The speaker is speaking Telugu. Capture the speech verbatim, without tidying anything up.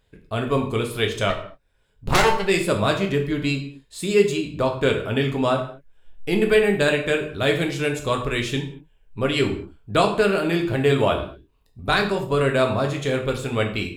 అనుపమ్ కులశ్రేష్ఠ, భారతదేశ మాజీ deputy CAG doctor Anil Kumar, independent director life insurance corporation మరియు doctor Anil Khandelwal, bank of Baroda మాజీ చైర్పర్సన్ వంటి